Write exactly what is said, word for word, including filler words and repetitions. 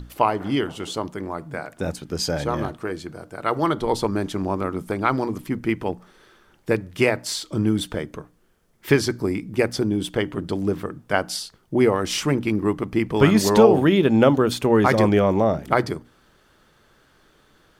five years or something like that. That's what they're saying. So I'm yeah. not crazy about that. I wanted to also mention one other thing. I'm one of the few people that gets a newspaper, physically gets a newspaper delivered. That's we are a shrinking group of people. But and you we're still all, read a number of stories on the online. I do.